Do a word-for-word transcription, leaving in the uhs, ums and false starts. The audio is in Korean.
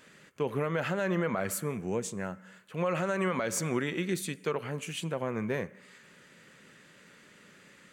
또 그러면 하나님의 말씀은 무엇이냐? 정말 하나님의 말씀은 우리에게 이길 수 있도록 주신다고 하는데